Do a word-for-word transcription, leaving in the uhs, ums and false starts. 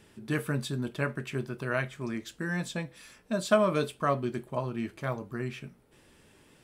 difference in the temperature that they're actually experiencing, and some of it's probably the quality of calibration.